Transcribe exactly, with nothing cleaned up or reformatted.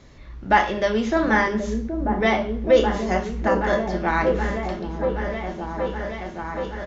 but in the recent months rat rates have started to rise